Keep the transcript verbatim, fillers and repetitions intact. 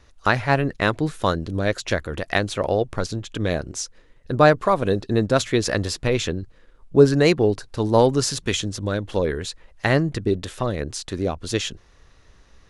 I had an ample fund in my exchequer to answer all present demands, and by a provident and industrious anticipation, was enabled to lull the suspicions of my employers and to bid defiance to the opposition.